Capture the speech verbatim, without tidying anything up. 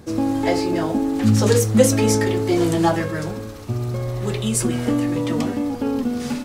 as you know. So this, this piece could have been in another room, would easily fit through a door.